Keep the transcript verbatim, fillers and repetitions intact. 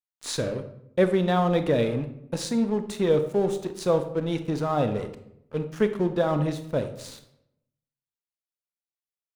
So, every now and again, a single tear forced itself beneath his eyelid and trickled down his face.